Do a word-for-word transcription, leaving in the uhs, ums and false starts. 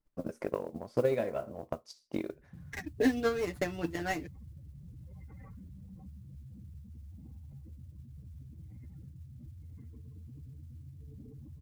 なんですけど、もうそれ以外はノータッチっていう。運動面専門じゃないの。